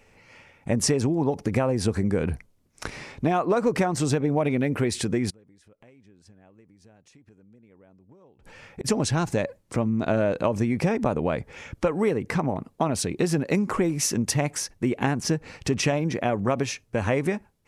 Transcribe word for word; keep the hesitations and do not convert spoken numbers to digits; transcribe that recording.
and says, oh, look, the gully's looking good. Now, local councils have been wanting an increase to these levies for ages, and our levies are cheaper than many around the world. It's almost half that from uh, of the U K, by the way. But really, come on, honestly, is an increase in tax the answer to change our rubbish behaviour?